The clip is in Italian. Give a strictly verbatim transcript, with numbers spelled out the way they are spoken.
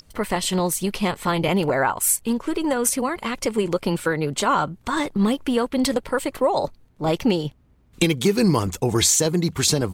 Professionals you can't find anywhere else, including those who aren't actively looking for a new job, but might be open to the perfect role, like me. In a given month, over seventy percent of